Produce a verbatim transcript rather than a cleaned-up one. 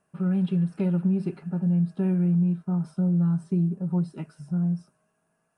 Arranging a scale of music by the names do, re, mi, fa, sol, la, si, a voice exercise.